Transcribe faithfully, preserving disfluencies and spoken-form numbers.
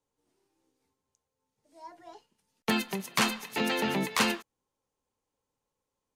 Gabi.